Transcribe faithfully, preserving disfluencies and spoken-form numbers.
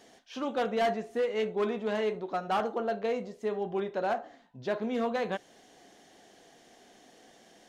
शुरू कर दिया, जिससे एक गोली जो है एक दुकानदार को लग गई, जिससे वो बुरी तरह जख्मी हो गए।